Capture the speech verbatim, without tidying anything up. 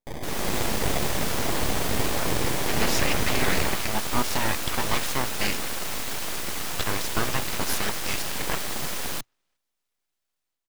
the same period, he was also at Colossal Fate, correspondent for Southeast Europe.